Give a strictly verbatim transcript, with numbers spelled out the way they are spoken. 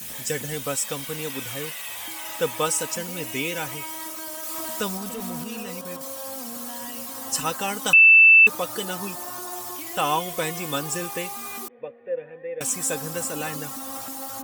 जॾहिं बस कंपनीअ ॿुधायो त बस अचण में देर आहे त मुंहिंजो मुंहुं ई लही वियो, छाकाणि त पक न हुई त आउं पंहिंजी मंज़िल ते वक़्तु रहंदे रसी सघंदसि अलाए न।